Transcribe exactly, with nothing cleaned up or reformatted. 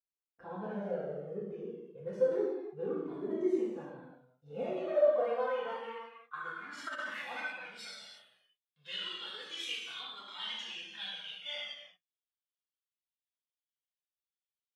காமராஜர் அவரை நிறுத்தி, என்ன சொல்லு, வெறும் பதினஞ்சு சீட் தானா? ஏன் இவ்வளவு குறைவான இடங்க? அந்த பிரின்சிபலுக்கு போன் பண்ணி சொன்னேன், வெறும் பதினஞ்சு சீட் தான் உங்க காலேஜ்ல இருக்கான்னு கேட்க,